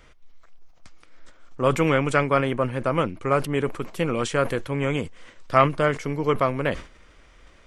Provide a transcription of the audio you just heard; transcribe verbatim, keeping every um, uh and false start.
러중 외무장관의 이번 회담은 블라디미르 푸틴 러시아 대통령이 다음 달 중국을 방문해